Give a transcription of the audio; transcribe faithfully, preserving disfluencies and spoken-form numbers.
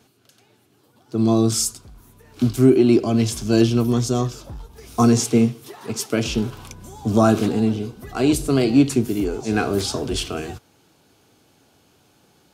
the most brutally honest version of myself. Honesty, expression, vibe and energy. I used to make YouTube videos and that was soul destroying.